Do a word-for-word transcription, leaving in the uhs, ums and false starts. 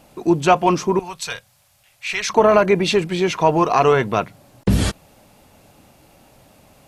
উদযাপন শুরু হচ্ছে। শেষ করার আগে বিশেষ বিশেষ খবর আরো একবার।